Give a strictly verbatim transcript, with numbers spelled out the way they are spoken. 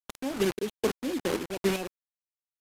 del tres por ciento. Es la primera